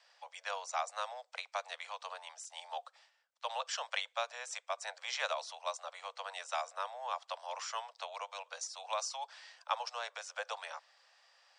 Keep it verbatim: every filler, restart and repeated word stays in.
po videozáznamu, prípadne vyhotovením snímok. V tom lepšom prípade si pacient vyžiadal súhlas na vyhotovenie záznamu a v tom horšom to urobil bez súhlasu a možno aj bez vedomia.